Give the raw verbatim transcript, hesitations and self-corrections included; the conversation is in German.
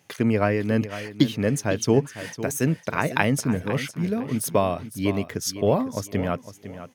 Krimireihe nennt. Ich nenne es halt so. Das sind drei einzelne Hörspiele, und zwar Jenekes Ohr aus dem Jahr